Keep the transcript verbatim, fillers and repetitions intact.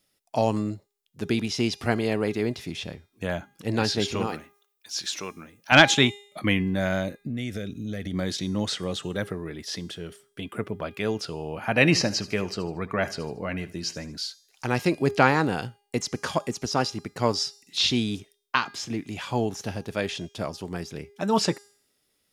on the B B C's premiere radio interview show. Yeah, in nineteen eighty-nine. It's extraordinary. And actually, I mean, uh, neither Lady Mosley nor Sir Oswald ever really seemed to have been crippled by guilt or had any sense of guilt or regret or, or any of these things. And I think with Diana, it's because it's precisely because she absolutely holds to her devotion to Oswald Mosley. And also,